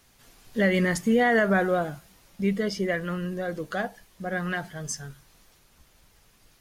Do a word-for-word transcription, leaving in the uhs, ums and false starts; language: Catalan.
La dinastia de Valois, dita així del nom del ducat, va regnar a França.